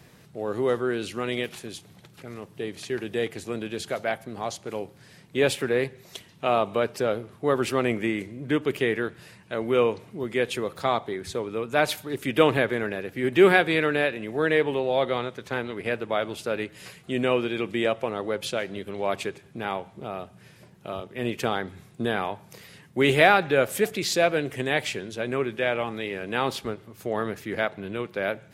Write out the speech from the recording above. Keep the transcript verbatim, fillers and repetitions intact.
or whoever is running it is, I don't know if Dave's here today because Linda just got back from the hospital yesterday, uh, but uh, whoever's running the duplicator uh, will will get you a copy. So that's if you don't have internet. If you do have the internet and you weren't able to log on at the time that we had the Bible study, you know that it'll be up on our website and you can watch it now, uh, uh, anytime now. We had uh, fifty-seven connections. I noted that on the announcement form, if you happen to note that.